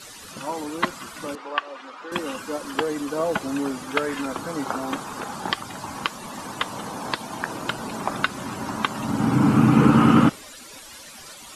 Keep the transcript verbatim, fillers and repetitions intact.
All of this is stabilized material. I've gotten graded off when we was grading our finish on it.